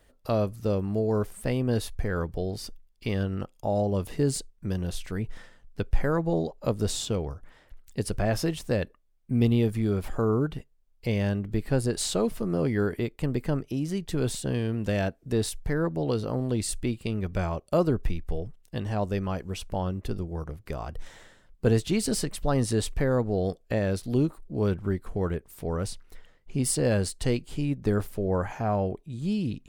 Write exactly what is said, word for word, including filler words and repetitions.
of the more famous parables in all of his ministry, the parable of the sower. It's a passage that many of you have heard, and because it's so familiar, it can become easy to assume that this parable is only speaking about other people and how they might respond to the Word of God. But as Jesus explains this parable as Luke would record it for us, he says, "Take heed, therefore, how ye